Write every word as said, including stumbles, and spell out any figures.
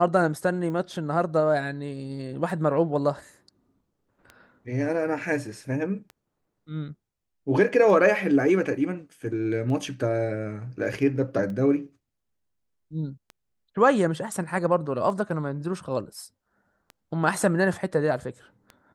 النهارده انا مستني ماتش النهارده، يعني الواحد مرعوب والله. يعني انا انا حاسس فاهم. امم. وغير كده هو ريح اللعيبه تقريبا في الماتش بتاع الاخير ده بتاع الدوري. امم. شويه مش احسن حاجه برضو، لو افضل كانوا ما ينزلوش خالص. هم احسن مننا في الحته دي على فكره.